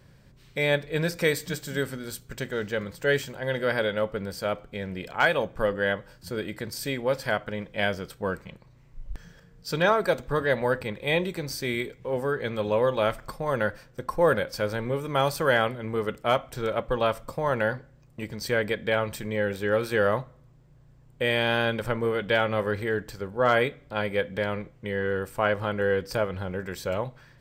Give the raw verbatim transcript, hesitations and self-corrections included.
And in this case, just to do for this particular demonstration, I'm going to go ahead and open this up in the idle program so that you can see what's happening as it's working. So now I've got the program working, and you can see over in the lower left corner the coordinates. As I move the mouse around and move it up to the upper left corner, you can see I get down to near zero, zero. And if I move it down over here to the right, I get down near five hundred, seven hundred or so.